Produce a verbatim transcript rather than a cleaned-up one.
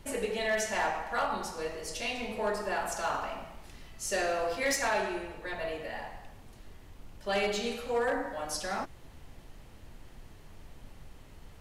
That beginners have problems with is changing chords without stopping. So here's how you remedy that. Play a G chord, one strum.